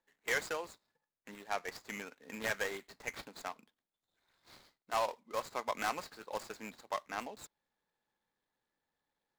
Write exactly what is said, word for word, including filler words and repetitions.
hair cells, and you have a stimulant, and you have a detection of sound. Now, we also talk about mammals, because it also says we need to talk about mammals.